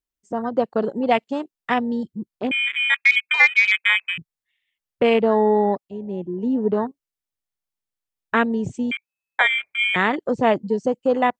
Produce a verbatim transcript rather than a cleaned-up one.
Estamos de acuerdo. Mira que a mí, en- pero en el libro, a mí sí, al- o sea, yo sé que la